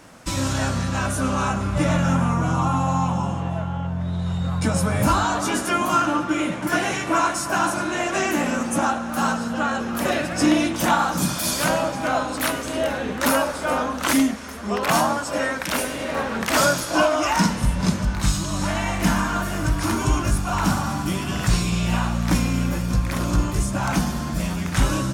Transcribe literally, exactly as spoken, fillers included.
Cause we all just wanna be big rock stars and living in top notch, driving fifteen cars. Girls, girls, girls, girls, girls, keep we'll all stay pretty and we first oh yeah. We'll hang out in the coolest bar in a V I P with the movie star.